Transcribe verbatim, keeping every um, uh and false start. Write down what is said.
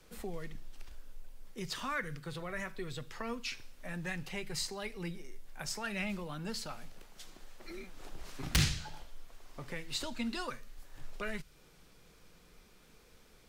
Ford, it's harder because what I have to do is approach and then take a slightly a slight angle on this side. Okay, you still can do it, but I